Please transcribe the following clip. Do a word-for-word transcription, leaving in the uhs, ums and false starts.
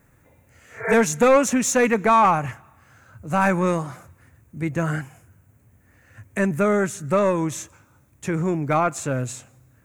There's those who say to God, Thy will be done. And there's those to whom God says,